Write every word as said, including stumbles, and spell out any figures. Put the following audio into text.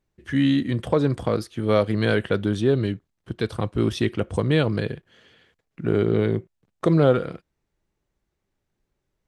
Puis une troisième phrase qui va rimer avec la deuxième et peut-être un peu aussi avec la première, mais le... comme la...